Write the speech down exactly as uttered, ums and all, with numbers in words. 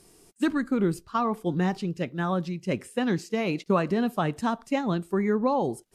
ZipRecruiter's powerful matching technology takes center stage to identify top talent for your roles.